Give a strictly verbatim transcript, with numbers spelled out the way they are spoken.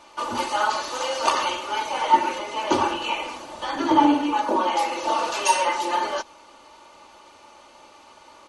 Tanto de la víctima como de la